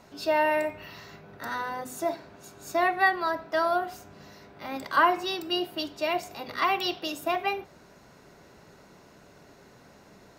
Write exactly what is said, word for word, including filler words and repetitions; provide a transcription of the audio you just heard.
Feature uh, servo motors and R G B features, and I repeat seven